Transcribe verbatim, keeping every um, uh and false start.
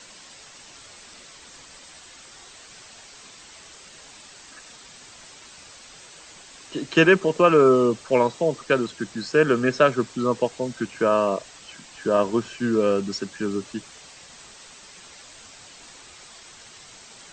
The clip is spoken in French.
Quel est pour toi, le, pour l'instant, en tout cas de ce que tu sais, le message le plus important que tu as, tu, tu as reçu euh, de cette philosophie?